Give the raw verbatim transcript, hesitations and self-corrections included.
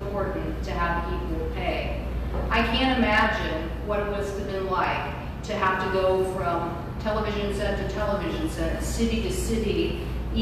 important to have equal pay. I can't imagine what it must have been like to have to go from television set to television set, city to city,